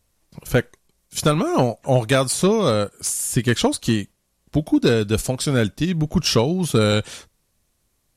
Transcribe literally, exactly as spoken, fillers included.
Fait que, finalement, on, on regarde ça, euh, c'est quelque chose qui est beaucoup de, de fonctionnalités, beaucoup de choses. Euh,